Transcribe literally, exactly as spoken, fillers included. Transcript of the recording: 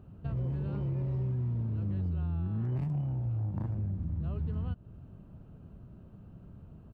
lo que es la, la última manga.